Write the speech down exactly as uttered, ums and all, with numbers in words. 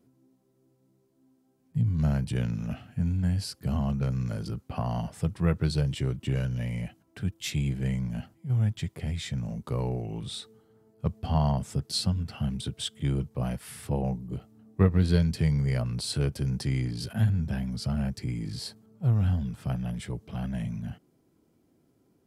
Imagine in this garden there's a path that represents your journey to achieving your educational goals, a path that's sometimes obscured by fog, representing the uncertainties and anxieties around financial planning.